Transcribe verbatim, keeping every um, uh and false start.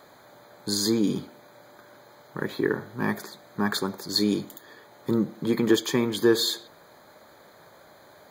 Z right here, max max length Z, and you can just change this